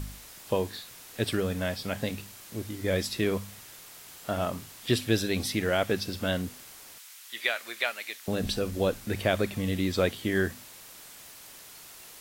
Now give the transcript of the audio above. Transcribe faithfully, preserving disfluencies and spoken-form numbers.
folks. It's really nice, and I think with you guys too. Um, just visiting Cedar Rapids has been. You've got we've gotten a good glimpse of what the Catholic community is like here.